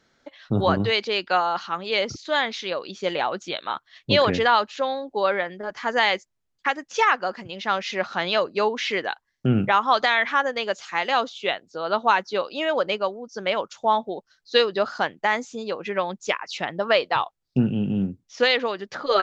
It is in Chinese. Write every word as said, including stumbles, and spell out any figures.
我嗯哼对这个行业算是有一些了解嘛，因为我知，OK，道中国人的他在它的价格肯定上是很有优势的，嗯然后但是它的那个材料选择的话就，因为我那个屋子没有窗户，所以我就很担心有这种甲醛的味道，嗯嗯嗯所以说我就特